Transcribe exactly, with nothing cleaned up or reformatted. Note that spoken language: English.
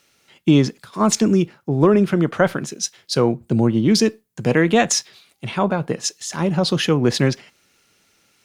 is constantly learning from your preferences. So the more you use it, the better it gets. And how about this? Side Hustle Show listeners,